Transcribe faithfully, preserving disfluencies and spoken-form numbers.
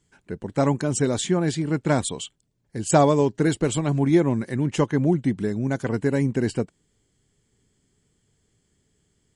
reportaron cancelaciones y retrasos. El sábado, tres personas murieron en un choque múltiple en una carretera interestatal.